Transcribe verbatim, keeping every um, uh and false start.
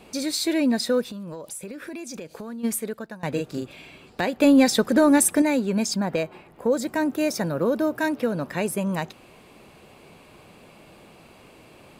はちじゅっしゅるいの商品をセルフレジで購入することができ、売店や食堂が少ない夢洲で工事関係者の労働環境の改善が